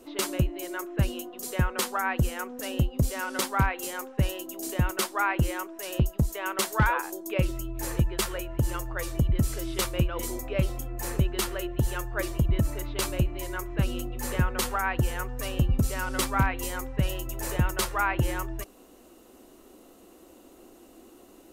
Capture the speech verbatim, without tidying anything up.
Shemazy, and I'm saying you down to ride, yeah, I'm saying you down to ride, yeah, I'm saying you down to ride, yeah, I'm saying you down to ride. No Fugazi, niggas lazy, I'm crazy, this cause Shemazy. No Fugazi, niggas lazy, I'm crazy, this cause Shemazy, and I'm saying you down to ride, yeah, I'm saying you down to ride, yeah, I'm saying you down to ride, yeah, I'm saying